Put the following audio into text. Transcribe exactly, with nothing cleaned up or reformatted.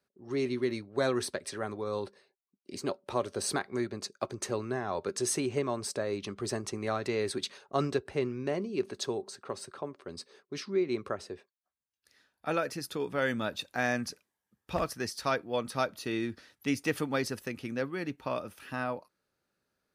really, really well respected around the world. He's not part of the smack movement up until now, but to see him on stage and presenting the ideas which underpin many of the talks across the conference was really impressive. I liked his talk very much, and part of this type one, type two, these different ways of thinking, they're really part of how